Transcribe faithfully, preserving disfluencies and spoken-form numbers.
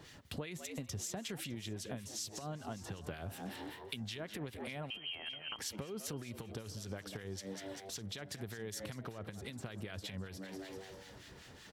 placed into centrifuges and spun until death, injected with animal, exposed to lethal doses of X-rays, subjected to various chemical weapons inside gas chambers.